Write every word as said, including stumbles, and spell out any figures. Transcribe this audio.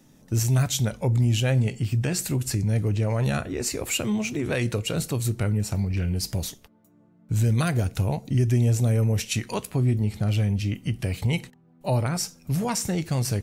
Znaczne obniżenie ich destrukcyjnego działania jest owszem możliwe i to często w zupełnie samodzielny sposób. Wymaga to jedynie znajomości odpowiednich narzędzi i technik oraz własnej konsekwencji